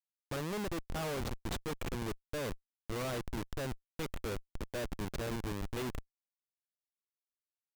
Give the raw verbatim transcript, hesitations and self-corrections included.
Unlimited powers of description with bed, variety sends picture, that intends in